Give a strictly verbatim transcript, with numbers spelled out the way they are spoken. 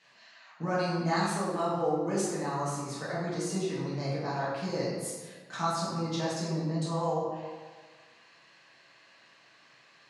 Running NASA level risk analyses for every decision we make about our kids, constantly adjusting the mental